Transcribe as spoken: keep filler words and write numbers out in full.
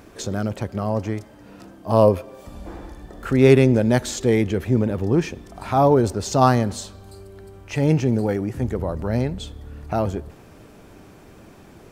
nanotechnology, of creating the next stage of human evolution. How is the science changing the way we think of our brains? How is it